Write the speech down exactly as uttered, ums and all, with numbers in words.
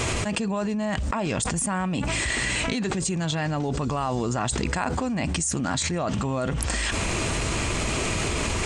neke godine, a još ste sami. I dok većina žena lupa glavu zašto i kako, neki su našli odgovor.